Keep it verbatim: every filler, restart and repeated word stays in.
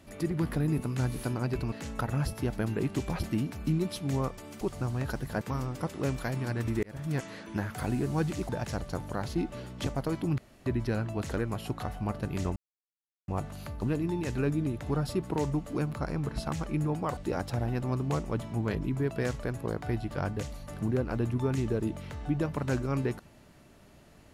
Jadi buat kalian nih tenang aja, tenang aja teman, karena setiap Pemda itu pasti ingin semua ikut namanya K T K mengangkat U M K M yang ada di daerahnya. Nah kalian wajib ikut acara-acara koperasi, siapa tahu itu menjadi jalan buat kalian masuk ke Alfamart dan Indomart. Kemudian ini nih ada lagi nih, kurasi produk U M K M bersama Indomart. Di acaranya teman-teman wajib membayar N I B, P R T, N P W P jika ada. Kemudian ada juga nih dari bidang perdagangan D K